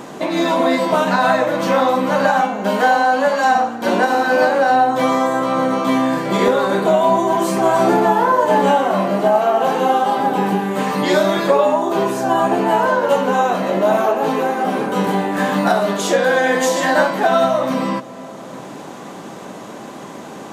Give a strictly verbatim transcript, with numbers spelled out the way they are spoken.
You with my aerodrome, la la la la la la la la. You're a ghost, la la la la la la la. You're a ghost, la la la la la la la. I'm a church and I come.